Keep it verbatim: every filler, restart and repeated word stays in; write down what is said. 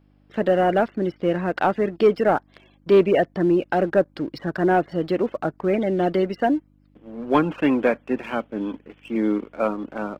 federaalaaf ministeera haqaaf ergee jira. Deebii attamii argattu isa kanaaf isa jedhuuf akkuen ennaa deebisan. One thing that did happen, if you um, uh,